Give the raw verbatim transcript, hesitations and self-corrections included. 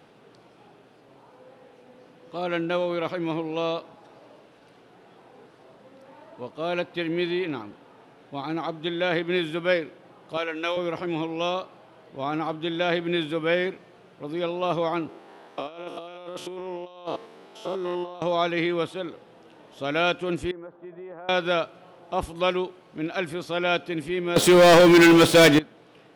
قال النووي رحمه الله: وقال الترمذي نعم وعن عبد الله بن الزبير. قال النووي رحمه الله: وعن عبد الله بن الزبير رضي الله عنه قال: قال رسول الله صلى الله عليه وسلم: صلاة في مسجدي هذا أفضل من ألف صلاة فيما سواه من المساجد.